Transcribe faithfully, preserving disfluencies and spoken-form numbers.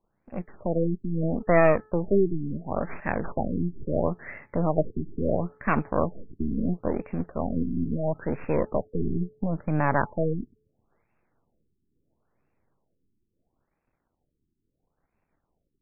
experiencing that the reading horse has done. So they have a future camper scheme that you can go and more appreciate that they making that effort.